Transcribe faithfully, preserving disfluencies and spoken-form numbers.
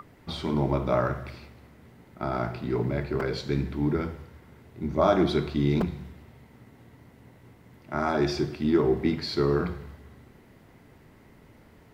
Sonoma Dark, aqui o macOS Ventura, tem vários aqui, hein? Ah, esse aqui, ó, o Big Sur.